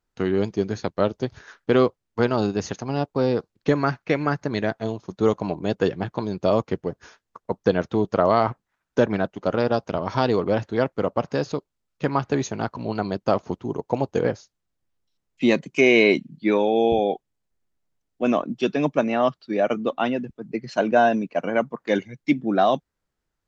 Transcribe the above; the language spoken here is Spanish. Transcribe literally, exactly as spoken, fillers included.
Pero yo entiendo esa parte, pero bueno, de cierta manera, pues, ¿qué más, qué más te mira en un futuro como meta? Ya me has comentado que, pues, obtener tu trabajo, terminar tu carrera, trabajar y volver a estudiar, pero aparte de eso, ¿qué más te visionas como una meta a futuro? ¿Cómo te ves? Fíjate que yo, bueno, yo tengo planeado estudiar dos años después de que salga de mi carrera porque el estipulado